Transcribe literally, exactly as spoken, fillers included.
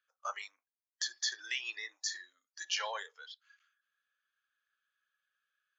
I mean, to, to lean into the joy of it.